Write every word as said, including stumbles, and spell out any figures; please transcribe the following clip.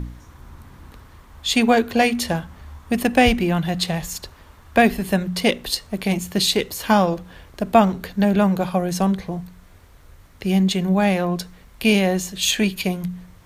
She woke later with the baby on her chest, both of them tipped against the ship's hull, the bunk no longer horizontal. The engine wailed, gears shrieking,